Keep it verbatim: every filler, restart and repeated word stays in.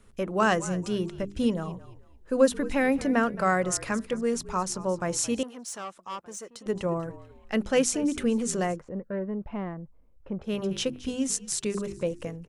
It was indeed Peppino, who was preparing to mount guard as comfortably as possible by seating himself opposite to the door and placing between his legs an earthen pan containing chickpeas stewed with bacon.